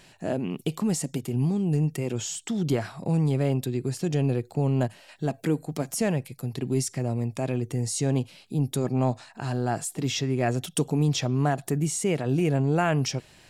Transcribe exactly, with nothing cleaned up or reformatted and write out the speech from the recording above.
Um, e come sapete il mondo intero studia ogni evento di questo genere con la preoccupazione che contribuisca ad aumentare le tensioni intorno alla striscia di Gaza. Tutto comincia martedì sera, l'Iran lancia